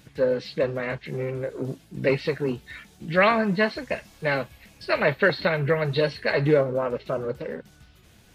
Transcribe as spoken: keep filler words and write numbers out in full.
to spend my afternoon basically drawing Jessica. Now, it's not my first time drawing Jessica. I do have a lot of fun with her.